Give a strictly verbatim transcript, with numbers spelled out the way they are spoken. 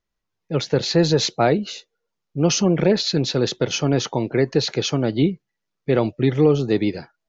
Els tercers espais no són res sense les persones concretes que són allí per a omplir-los de vida.